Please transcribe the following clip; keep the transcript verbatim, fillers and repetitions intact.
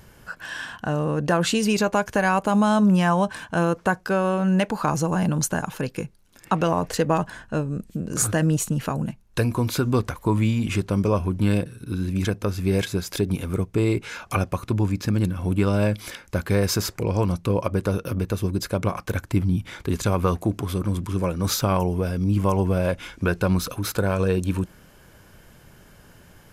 Další zvířata, která tam měl, tak nepocházela jenom z té Afriky a byla třeba z té místní fauny. Ten koncept byl takový, že tam byla hodně zvířata, zvěř ze střední Evropy, ale pak to bylo víceméně nahodilé. Také se spoléhalo na to, aby ta, aby ta zoologická byla atraktivní. Takže třeba velkou pozornost vzbuzovaly nosálové, mívalové, byly tam z Austrálie, divu.